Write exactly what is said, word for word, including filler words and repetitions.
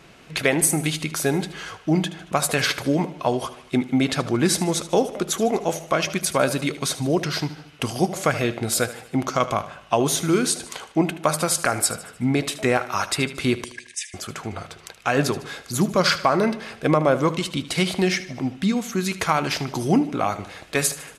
Frequenzen wichtig sind und was der Strom auch im Metabolismus, auch bezogen auf beispielsweise die osmotischen Druckverhältnisse im Körper auslöst und was das Ganze mit der A T P-Produktion zu tun hat. Also super spannend, wenn man mal wirklich die technisch und biophysikalischen Grundlagen des